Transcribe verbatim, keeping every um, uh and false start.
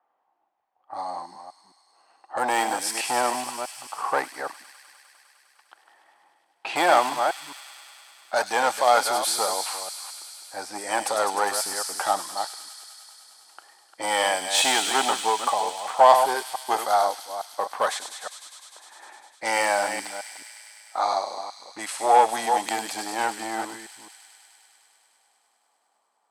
Um, her name is Kim Crater. Kim identifies herself as the anti-racist economist. And she has written a book called Profit Without Oppression. And uh, before we even get into the interview,